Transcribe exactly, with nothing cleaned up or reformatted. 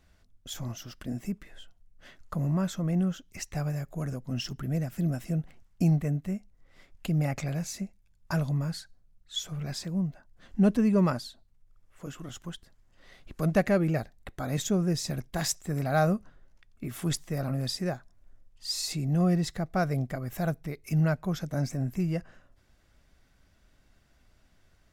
son sus principios. Como más o menos estaba de acuerdo con su primera afirmación, intenté que me aclarase algo más sobre la segunda. No te digo más, fue su respuesta. Y ponte a cavilar, que para eso desertaste del arado y fuiste a la universidad. Si no eres capaz de encabezarte en una cosa tan sencilla,